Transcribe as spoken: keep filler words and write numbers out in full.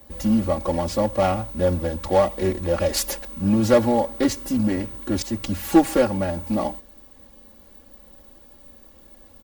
en commençant par l'M vingt-trois et le reste. Nous avons estimé que ce qu'il faut faire maintenant,